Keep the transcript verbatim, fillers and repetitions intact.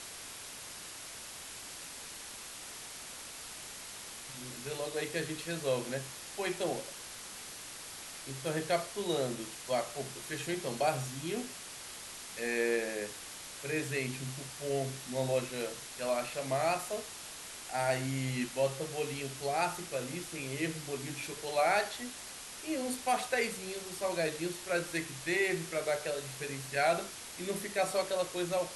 Vê logo aí que a gente resolve, né? Pô, então... Então, recapitulando. Tipo, ah, pô, fechou então, barzinho. É, presente, um cupom numa loja que ela acha massa. Aí bota bolinho clássico ali, sem erro, bolinho de chocolate. E uns pasteizinhos, uns salgadinhos pra dizer que teve, pra dar aquela diferenciada. E não ficar só aquela coisa